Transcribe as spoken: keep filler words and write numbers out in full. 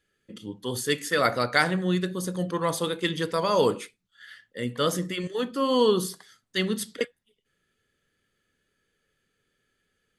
Torcer que, sei lá, aquela carne moída que você comprou no açougue aquele dia tava ótimo. Então, assim, tem muitos. Tem muitos. pe-